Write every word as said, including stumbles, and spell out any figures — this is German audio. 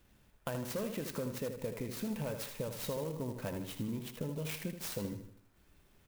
Ein solches Konzept der Gesundheitsversorgung kann ich nicht unterstützen.